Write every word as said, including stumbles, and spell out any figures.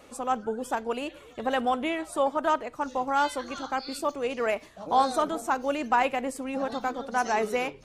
অঞ্চলত বহু ছাগলী এফালে মন্দিৰ চৌহদত এখন পহৰা চকী থকাৰ পিছতো এইদৰে অঞ্চলটো ছাগলী বাইক আদি চুৰি হৈ থকা ঘটনাত ৰাইজে